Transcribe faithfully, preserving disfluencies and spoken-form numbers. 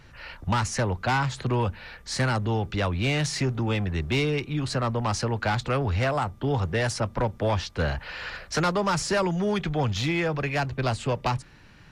Marcelo Castro, senador piauiense do M D B, e o senador Marcelo Castro é o relator dessa proposta. Senador Marcelo, muito bom dia, obrigado pela sua participação.